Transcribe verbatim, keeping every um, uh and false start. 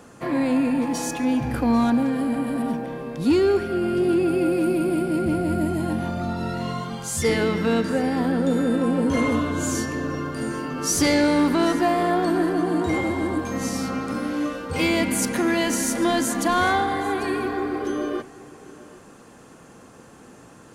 Every street corner you hear silver bells, silver bells. It's Christmas time.